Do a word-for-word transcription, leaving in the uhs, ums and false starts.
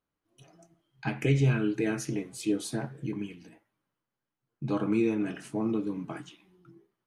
Aquella aldea silenciosa y humilde, dormida en el fondo de un valle